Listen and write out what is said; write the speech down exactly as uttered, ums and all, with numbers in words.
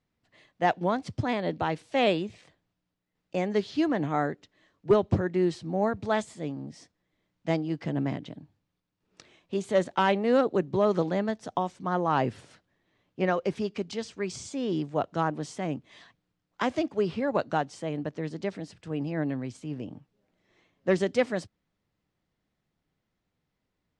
that once planted by faith in the human heart will produce more blessings than you can imagine. He says, I knew it would blow the limits off my life. You know, if he could just receive what God was saying. I think we hear what God's saying, but there's a difference between hearing and receiving. There's a difference.